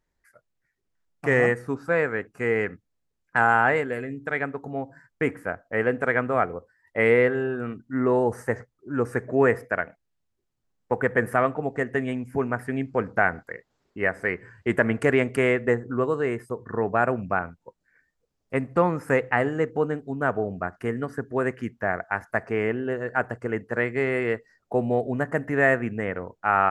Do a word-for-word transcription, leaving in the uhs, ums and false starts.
Que Ajá. sucede que a él, él entregando como pizza, él entregando algo, él lo, se- lo secuestran porque pensaban como que él tenía información importante y así. Y también querían que de- luego de eso robara un banco. Entonces a él le ponen una bomba que él no se puede quitar hasta que él, eh, hasta que le entregue como una cantidad de dinero